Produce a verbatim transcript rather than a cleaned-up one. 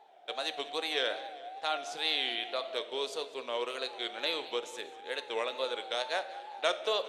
மதிப்புக்குரிய தான் ஸ்ரீ டாக்டர் கோசகுன் அவர்களுக்கு நினைவு பரிசு எடுத்து வழங்குவதற்காக டாக்டர்